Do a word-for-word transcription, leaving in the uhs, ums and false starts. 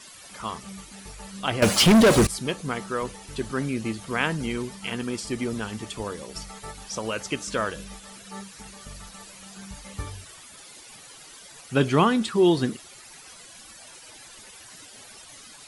dot com. I have teamed up with Smith Micro to bring you these brand new Anime Studio nine tutorials. So let's get started. The drawing tools in